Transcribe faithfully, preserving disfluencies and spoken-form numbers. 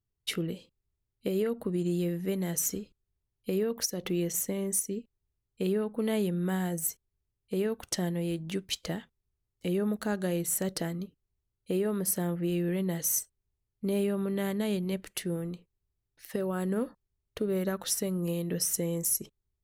Chule, eyookubiri ye Venasi, eyookusatu ye Sensi, eyookuna ye Mars, eyookutaano ye Jupiter, ey'omukaaga ye Saturn, ey'omusanvu ye Uranus, n'ey'omunaana ye Neptune. Ffe wano tubeera ku sseŋŋendo Ssensi.